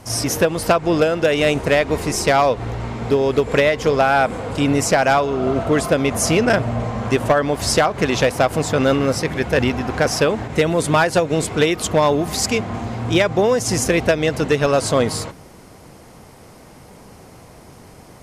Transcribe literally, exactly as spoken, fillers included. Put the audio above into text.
Estamos tabulando aí a entrega oficial do, do prédio lá que iniciará o, o curso da medicina de forma oficial, que ele já está funcionando na Secretaria de Educação. Temos mais alguns pleitos com a U F S C e é bom esse estreitamento de relações.